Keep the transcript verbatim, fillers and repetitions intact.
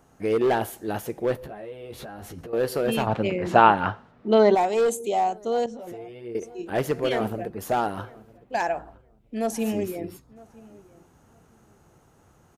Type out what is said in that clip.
que él las, las secuestra a ellas y todo eso, esa es bastante eh, pesada. Lo de la bestia, todo eso. Sí, sí. Ahí se pone bien, bastante pesada. Claro, no, sí, muy sí, bien. Sí.